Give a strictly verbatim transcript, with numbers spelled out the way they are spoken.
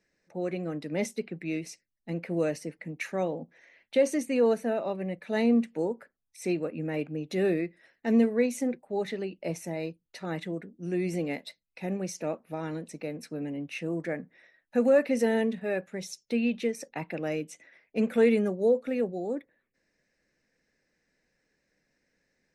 reporting on domestic abuse and coercive control. Jess is the author of an acclaimed book, See What You Made Me Do, and the recent quarterly essay titled Losing It, Can We Stop Violence Against Women and Children? Her work has earned her prestigious accolades, including the Walkley Award,